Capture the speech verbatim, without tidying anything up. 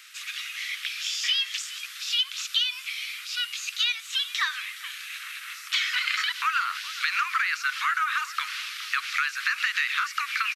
Sheep's, sheepskin, sheepskin seat cover. Hola, mi nombre es Eduardo Haskell, el presidente de Haskell